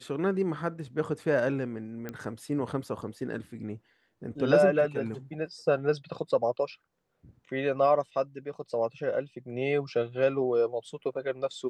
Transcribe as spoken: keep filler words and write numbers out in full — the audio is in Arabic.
الشغلانة دي محدش بياخد فيها أقل من من خمسين وخمسة وخمسين ألف جنيه. انتوا لا لازم لا لا، ده تكلموا. في ناس الناس بتاخد سبعتاشر. في، انا اعرف حد بياخد سبعتاشر ألف جنيه وشغال ومبسوط وفاكر نفسه